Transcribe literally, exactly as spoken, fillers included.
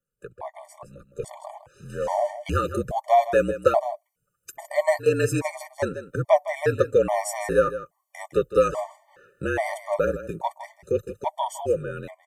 Joo, ihan kupaatteen, mutta ennen sitten hypättiin lentokoneeseen ja tota, näin lähdettiin kohti, kohti Suomea, niin